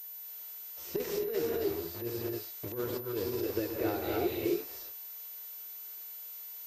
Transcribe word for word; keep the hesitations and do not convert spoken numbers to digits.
Six things this verse lists that God hates.